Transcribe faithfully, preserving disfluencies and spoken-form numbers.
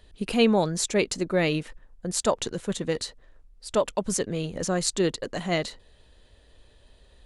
He came on straight to the grave and stopped at the foot of it, stopped opposite me as I stood at the head.